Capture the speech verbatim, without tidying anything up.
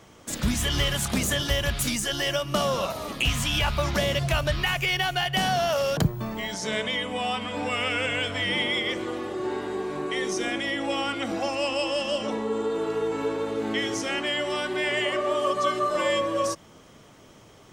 Squeeze a little, squeeze a little, tease a little more. Easy operator, come and knocking on my door. Is anyone worthy? Is anyone whole? Is anyone able to bring the